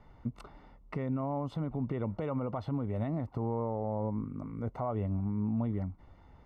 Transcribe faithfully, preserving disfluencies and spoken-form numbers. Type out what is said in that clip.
que no se me cumplieron, pero me lo pasé muy bien, ¿eh? Estuvo, estaba bien, muy bien.